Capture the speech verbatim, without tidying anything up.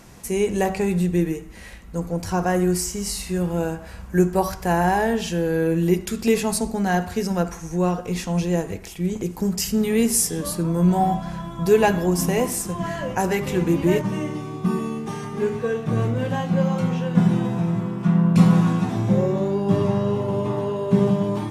c'est l'accueil du bébé. Donc on travaille aussi sur euh, le portage, euh, les, toutes les chansons qu'on a apprises, on va pouvoir échanger avec lui et continuer ce, ce moment de la grossesse avec le bébé. Le col comme la gorge.